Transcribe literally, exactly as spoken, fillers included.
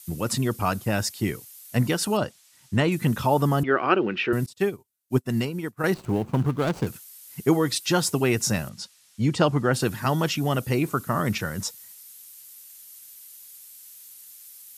what's in your podcast queue. And guess what? Now you can call them on your auto insurance too with the Name Your Price tool from Progressive. It works just the way it sounds. You tell Progressive how much you want to pay for car insurance.